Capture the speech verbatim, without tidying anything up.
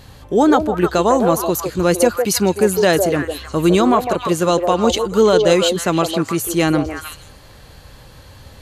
Он опубликовал в «Московских новостях» письмо к издателям. В нем автор призывал помочь голодающим самарским крестьянам.